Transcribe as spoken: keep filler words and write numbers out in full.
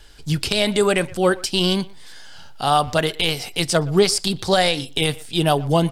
You can do it in fourteen, uh, but it, it, it's a risky play if, you know, one